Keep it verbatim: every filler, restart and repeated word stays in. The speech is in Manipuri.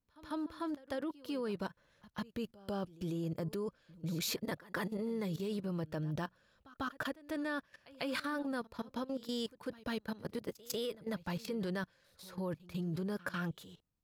ꯐꯝꯐꯝ ꯇꯔꯨꯛꯀꯤ ꯑꯣꯏꯕ ꯑꯄꯤꯛꯄ ꯄ꯭ꯂꯦꯟ ꯑꯗꯨ ꯅꯨꯡꯁꯤꯠꯅ ꯀꯟꯅ ꯌꯩꯕ ꯃꯇꯝꯗ ꯄꯥꯈꯠꯇꯅ ꯑꯩꯍꯥꯛꯅ ꯐꯝꯐꯝꯒꯤ ꯈꯨꯠ ꯄꯥꯏꯐꯝ ꯑꯗꯨꯗ ꯆꯦꯠꯅ ꯄꯥꯏꯁꯤꯟꯗꯨꯅ ꯁꯣꯔ ꯊꯤꯡꯗꯨꯅ ꯈꯥꯡꯈꯤ ꯫